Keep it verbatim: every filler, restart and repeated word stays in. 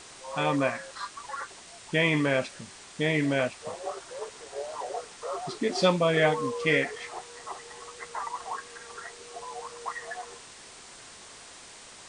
IMAX. Game Master. Game Master. Let's get somebody I can catch.